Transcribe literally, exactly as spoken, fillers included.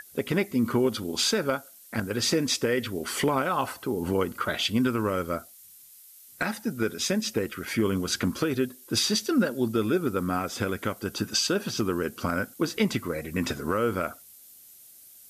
the connecting cords will sever and the descent stage will fly off to avoid crashing into the rover. After the descent stage refueling was completed, the system that will deliver the Mars helicopter to the surface of the red planet was integrated into the rover.